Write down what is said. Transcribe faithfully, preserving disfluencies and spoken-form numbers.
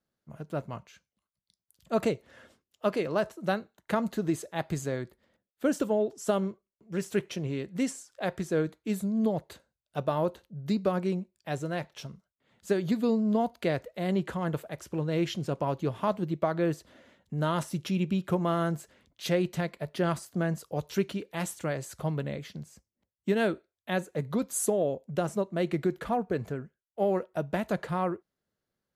Not that much. Okay, okay, let's then come to this episode. First of all, some restriction here. This episode is not about debugging as an action. So you will not get any kind of explanations about your hardware debuggers, nasty G D B commands, J TAG adjustments, or tricky S-trace combinations. You know, as a good saw does not make a good carpenter, or a better car